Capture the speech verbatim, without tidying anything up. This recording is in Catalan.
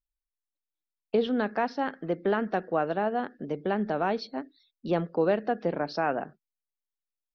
És una casa de planta quadrada de planta baixa i amb coberta terrassada.